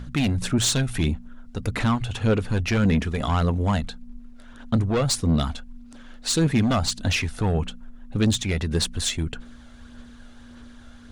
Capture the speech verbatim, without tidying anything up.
been through Sophie that the Count had heard of her journey to the Isle of Wight. And worse than that, Sophie must, as she thought, have instigated this pursuit.